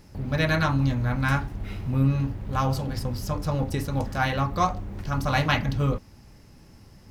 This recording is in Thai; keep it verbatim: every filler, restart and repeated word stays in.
กูไม่ได้แนะนำมึงอย่างนั้นนะมึงเราส่งไปสงบจิตสงบใจแล้วก็ทำสไลด์ใหม่กันเถอะ